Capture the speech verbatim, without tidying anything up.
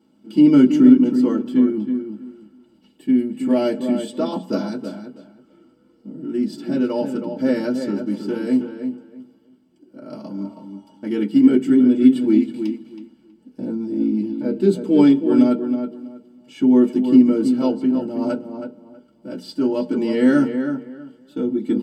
Chemo treatments are to, to try to stop that, or at least head it off at the pass, as we say. Um, I get a chemo treatment each week, and the at this point we're not we're not sure if the chemo is helping or not. That's still up in the air. So we can